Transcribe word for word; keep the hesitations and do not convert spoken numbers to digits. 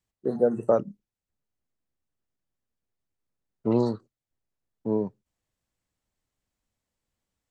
إيه جامد فعلا. مم. مم.